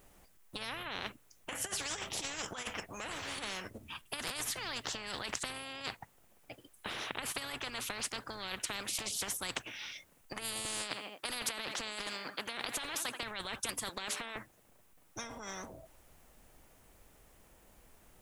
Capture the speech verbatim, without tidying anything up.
Yeah. It's this really cute, like, movie. It is really cute. Like, they... I feel like in the first book, a lot of times, she's just, like, the energetic kid, and it's almost like they're reluctant to love her. Mm-hmm.